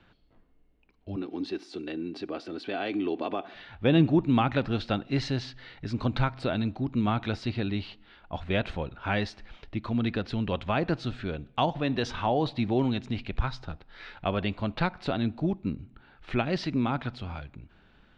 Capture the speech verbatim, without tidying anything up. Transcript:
ohne uns jetzt zu nennen, Sebastian, das wäre Eigenlob, aber wenn du einen guten Makler triffst, dann ist es, ist ein Kontakt zu einem guten Makler sicherlich auch wertvoll. Heißt, die Kommunikation dort weiterzuführen, auch wenn das Haus, die Wohnung jetzt nicht gepasst hat, aber den Kontakt zu einem guten, fleißigen Makler zu halten,